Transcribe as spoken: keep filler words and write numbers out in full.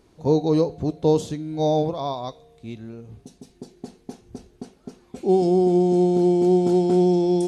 거고요 부토싱오락길 오